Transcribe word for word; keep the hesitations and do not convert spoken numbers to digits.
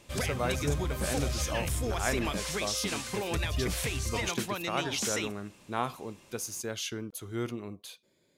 Gewisserweise verändert es auch einen etwas und reflektiert über bestimmte Fragestellungen nach und das ist sehr schön zu hören und